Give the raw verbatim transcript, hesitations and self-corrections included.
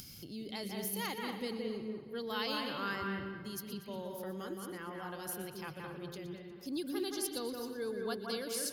You, as you said, we've been relying on these people for months now, a lot of us in the Capital Region. Can you kind of just go through what their